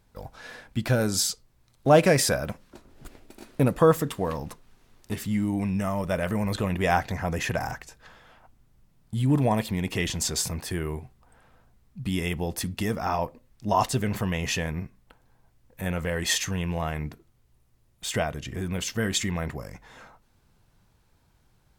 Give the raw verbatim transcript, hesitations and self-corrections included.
Because, like I said, in a perfect world, if you know that everyone was going to be acting how they should act, you would want a communication system to be able to give out lots of information in a very streamlined strategy, in a very streamlined way.